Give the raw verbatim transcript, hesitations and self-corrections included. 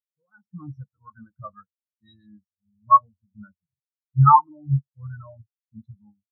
The last concept that we're going to cover is levels of measurement. Nominal, ordinal, integral,